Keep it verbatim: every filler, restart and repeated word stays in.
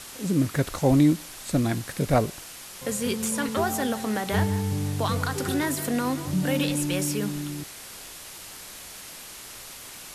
ዝምልከት ክኸውን እዩ ሰናይ ምክትታል እዚ እትሰምዕዎ ዘለኹም መደብ ብቋንቋ ትግርኛ ዝፍኖ ሬድዮ ኤስ ቢ ኤስ እዩ